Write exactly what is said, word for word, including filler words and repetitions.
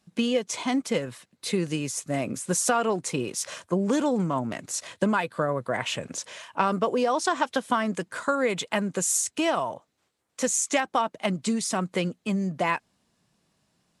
be attentive to these things, the subtleties, the little moments, the microaggressions. Um, but we also have to find the courage and the skill to step up and do something in that